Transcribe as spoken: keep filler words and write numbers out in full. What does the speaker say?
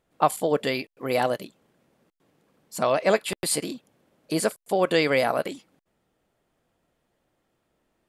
of four D reality. So electricity is a four D reality.